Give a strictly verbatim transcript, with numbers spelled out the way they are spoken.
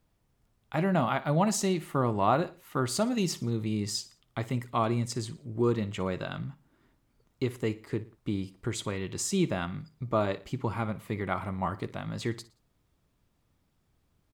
I don't know. I, I want to say for a lot, of, for some of these movies, I think audiences would enjoy them if they could be persuaded to see them, but people haven't figured out how to market them. As you're t-